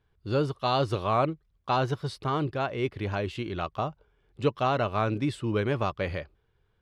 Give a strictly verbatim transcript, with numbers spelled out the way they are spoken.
Zhezkazgan Kazakhstan کا ایک رہائشی علاقہ جو قاراغاندی صوبہ میں واقع ہے.